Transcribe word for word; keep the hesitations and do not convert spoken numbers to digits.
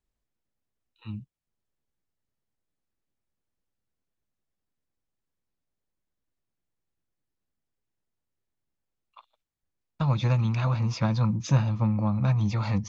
嗯。那我觉得你应该会很喜欢这种自然风光，那你就很